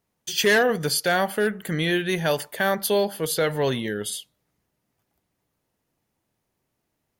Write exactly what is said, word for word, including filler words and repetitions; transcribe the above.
He was chair of the Stafford Community Health Council for several years.